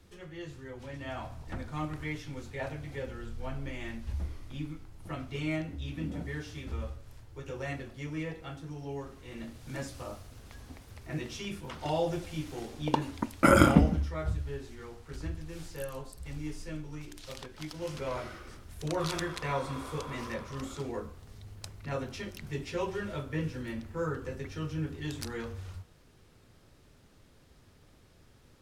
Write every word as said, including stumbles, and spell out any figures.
of Israel went out, and the congregation was gathered together as one man, even from Dan even to Beersheba, with the land of Gilead unto the Lord in Mizpah. And the chief of all the people, even all the tribes of Israel, presented themselves in the assembly of the people of God, four hundred thousand footmen that drew sword. Now the ch- the children of Benjamin heard that the children of Israel